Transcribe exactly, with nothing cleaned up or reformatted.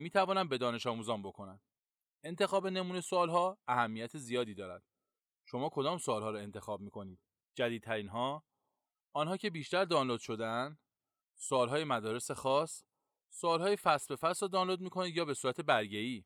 میتوانند به دانش آموزان بکنند. انتخاب نمونه سوالها اهمیت زیادی دارد. شما کدام سوالها را انتخاب میکنید؟ جدیدترین ها؟ آنها که بیشتر دانلود شدن؟ سوالهای مدارس خاص؟ سوالهای فصل به فصل را دانلود میکنید یا به صورت برگه‌ای؟